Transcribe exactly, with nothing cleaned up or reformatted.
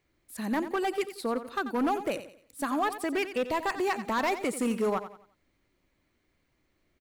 ᱥᱟᱱᱟᱢ ᱠᱚ ᱞᱟᱹᱜᱤᱫ ᱥᱚᱨᱯᱷᱟ ᱜᱚᱱᱚᱝ ᱛᱮ ᱥᱟᱶᱟᱨ ᱥᱮᱵᱮᱫ ᱮᱴᱟᱜᱟᱜ ᱨᱮᱭᱟᱜ ᱫᱟᱨᱟᱭ ᱛᱮ ᱥᱤᱞᱜᱟᱹᱣᱟᱜ᱾